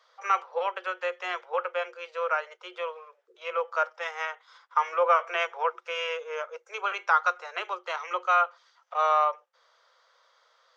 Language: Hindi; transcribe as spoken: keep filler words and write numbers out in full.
अपना वोट जो देते हैं, वोट बैंक की जो राजनीति जो ये लोग करते हैं, हम लोग अपने वोट के इतनी बड़ी ताकत है, नहीं बोलते हैं हम लोग का आ,